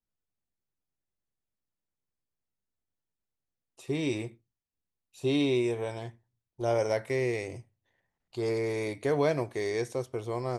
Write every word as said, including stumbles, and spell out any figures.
Sí, sí, René. La verdad que, que qué bueno que estas personas